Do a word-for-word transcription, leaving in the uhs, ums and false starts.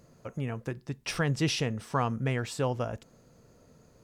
you know, the, the transition from Mayor Silva